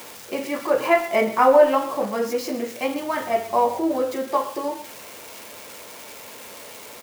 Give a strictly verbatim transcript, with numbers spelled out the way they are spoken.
If you could have an hour-long conversation with anyone at all, who would you talk to?